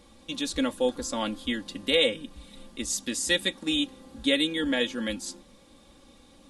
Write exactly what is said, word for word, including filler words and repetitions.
What I'm just going to focus on here today is specifically getting your measurements